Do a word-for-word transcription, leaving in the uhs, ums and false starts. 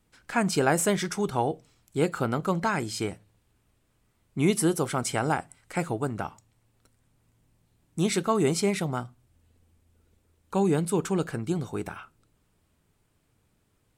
看起来三十出头，也可能更大一些。女子走上前来，开口问道：“您是高原先生吗？”高原做出了肯定的回答。